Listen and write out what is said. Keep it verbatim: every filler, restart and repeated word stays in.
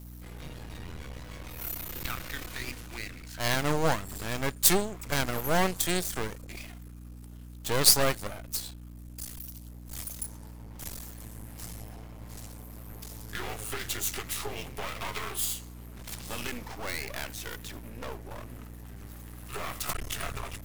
Doctor Fate wins. And a one, and a two, and a one, two, three. Just like that. Your fate is controlled by others. The Lin Kuei answer to no one. That I cannot